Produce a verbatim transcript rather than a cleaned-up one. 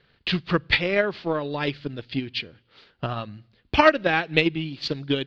to prepare for a life in the future. Um, part of that may be some good